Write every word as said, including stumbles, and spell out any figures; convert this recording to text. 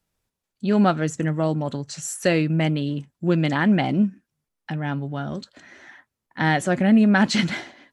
Your mother has been a role model to so many women and men around the world. Uh, so I can only imagine